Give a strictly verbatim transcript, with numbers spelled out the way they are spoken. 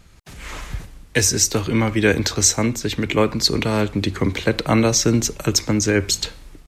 Es ist doch immer wieder interessant, sich mit Leuten zu unterhalten, die komplett anders sind als man selbst.